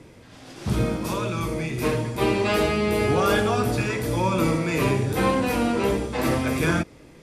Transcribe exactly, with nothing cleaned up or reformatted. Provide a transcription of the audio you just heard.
All of me, why not take all of me? I can't